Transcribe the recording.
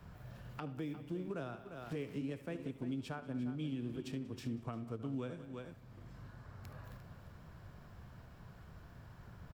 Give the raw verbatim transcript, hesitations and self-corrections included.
avventura che in effetti è cominciata nel millenovecentocinquantadue